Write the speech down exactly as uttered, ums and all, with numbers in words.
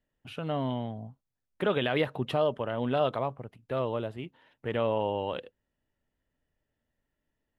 Yo no. Creo que la había escuchado por algún lado, capaz por TikTok o algo así, pero